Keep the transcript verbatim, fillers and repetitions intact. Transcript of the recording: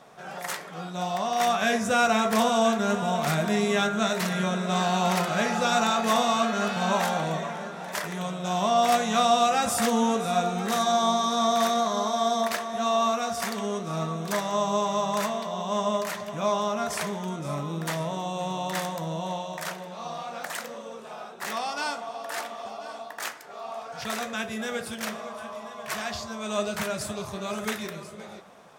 الله ای زربان ما علی ولی الله ای زربان ما ای الله یا رسول الله یا رسول الله یا رسول الله یا رسول الله. ان شاء الله مدینه بتونیم جشن ولادت رسول خدا رو بگیریم.